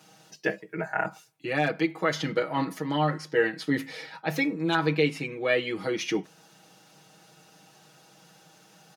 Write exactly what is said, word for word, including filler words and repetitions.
decade and a half? Yeah, big question. But on from our experience, we've, I think navigating where you host your